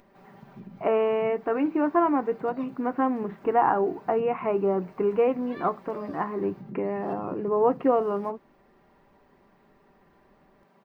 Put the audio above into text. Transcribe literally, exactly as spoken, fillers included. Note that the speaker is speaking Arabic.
آه طب انتي مثلا لما بتواجهك مثلا مشكلة او اي حاجة بتلجأي لمين اكتر من اهلك، آه لباباكي ولا لمامتك؟